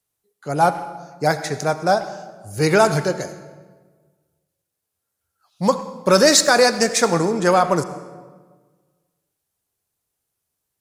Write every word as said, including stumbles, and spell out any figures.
कला या क्षेत्रातला वेगळा घटक आहे. मग प्रदेश कार्याध्यक्ष म्हणून जेव्हा आपण